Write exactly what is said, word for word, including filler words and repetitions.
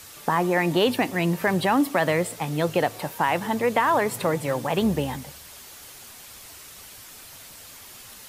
Buy your engagement ring from Jones Brothers and you'll get up to five hundred dollars towards your wedding band.